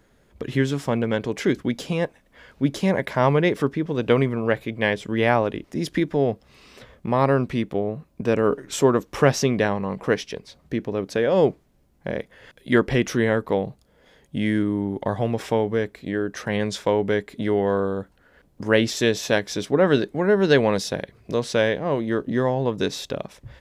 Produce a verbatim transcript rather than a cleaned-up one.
But here's a fundamental truth. We can't we can't accommodate for people that don't even recognize reality. These people, modern people that are sort of pressing down on Christians, people that would say, oh, hey, you're patriarchal, you are homophobic, you're transphobic, you're racist, sexist, whatever they, whatever they want to say. They'll say, oh, you're you're all of this stuff.